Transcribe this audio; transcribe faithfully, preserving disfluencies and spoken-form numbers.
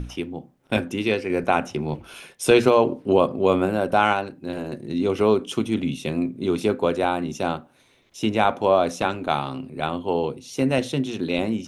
题目，的确是个大题目。所以说我我们呢，当然，嗯、呃，有时候出去旅行，有些国家，你像新加坡、香港，然后现在甚至连一